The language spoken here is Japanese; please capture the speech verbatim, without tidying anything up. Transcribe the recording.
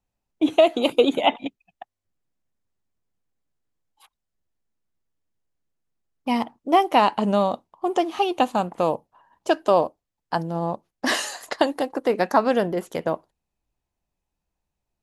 いやいやいやいや、なんか、あの、本当に萩田さんと、ちょっと、あの、感覚というか被るんですけど、